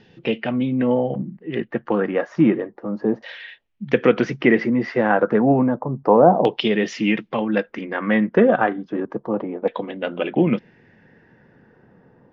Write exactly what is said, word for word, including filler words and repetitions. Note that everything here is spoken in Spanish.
qué camino eh, te podrías ir. Entonces, de pronto si quieres iniciar de una con toda o quieres ir paulatinamente, ahí yo, yo te podría ir recomendando algunos.